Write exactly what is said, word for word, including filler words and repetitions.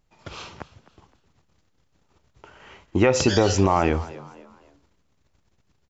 Я себя знаю.